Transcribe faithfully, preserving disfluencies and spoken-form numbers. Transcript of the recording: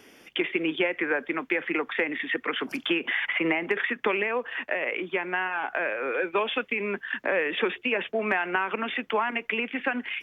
και στην ηγέτιδα την οποία φιλοξένησε σε προσωπική συνέντευξη. Το λέω ε, για να ε, δώσω την ε, σωστή, ας πούμε, ανάγνωση του αν εκλήθησαν